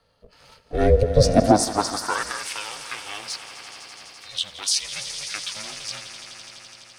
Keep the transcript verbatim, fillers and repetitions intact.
Äh, gibt es etwas, was aus deiner Erfahrung heraus so massive Indikatoren sind,